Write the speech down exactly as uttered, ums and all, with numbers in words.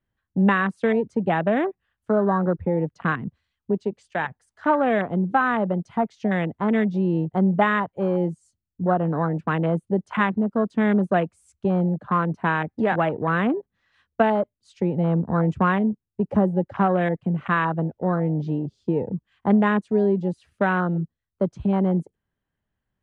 macerate together for a longer period of time, which extracts color and vibe and texture and energy. And that is what an orange wine is. The technical term is like skin contact yeah. white wine, but street name orange wine because the color can have an orangey hue. And that's really just from the tannins